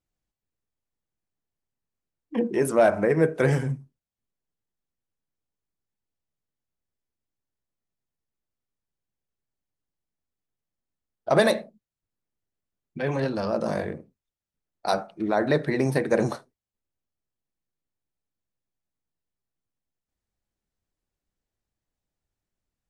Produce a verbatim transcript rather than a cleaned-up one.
इस बार नहीं मित्र। अबे नहीं। भाई मुझे लगा था आप लाडले फील्डिंग सेट करूंगा।